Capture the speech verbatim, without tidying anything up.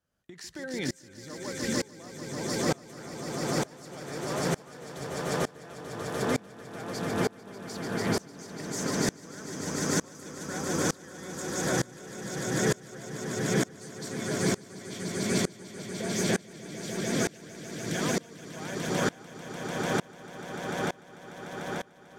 Experiences are what people love.